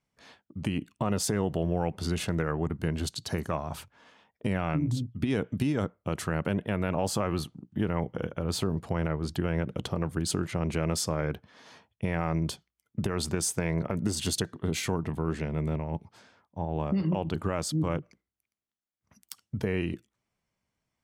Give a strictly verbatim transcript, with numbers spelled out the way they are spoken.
the unassailable moral position there would have been just to take off and mm-hmm. be a be a, a tramp. And and then also I was, you know, at a certain point I was doing a, a ton of research on genocide, and there's this thing. Uh, this is just a, a short diversion, and then I'll I'll uh, mm-hmm. I'll digress. Mm-hmm. But they